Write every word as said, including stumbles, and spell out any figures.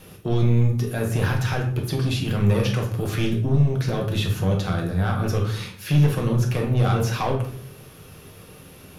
Und äh, sie hat halt bezüglich ihrem Nährstoffprofil unglaubliche Vorteile. Ja? Also viele von uns kennen ja als Haupt